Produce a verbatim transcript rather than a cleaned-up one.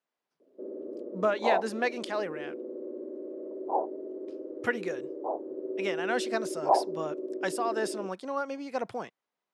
But yeah, this Megyn Kelly rant, pretty good. Again, I know she kind of sucks, but I saw this and I'm like, you know what? Maybe you got a point.